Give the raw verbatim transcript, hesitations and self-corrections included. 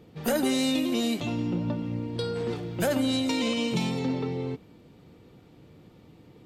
Baby, baby.